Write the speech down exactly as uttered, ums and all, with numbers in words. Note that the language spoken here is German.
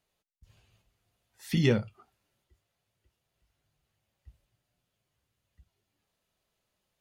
vier